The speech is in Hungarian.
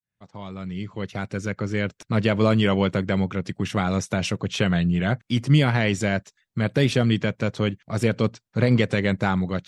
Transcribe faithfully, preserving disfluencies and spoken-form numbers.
hallani, hogy hát ezek azért nagyjából annyira voltak demokratikus választások, hogy semennyire. Itt mi a helyzet? Mert te is említetted, hogy azért ott rengetegen támogatják